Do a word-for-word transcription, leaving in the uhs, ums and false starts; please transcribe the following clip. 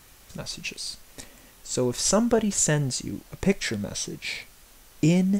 messages. So if somebody sends you a picture message in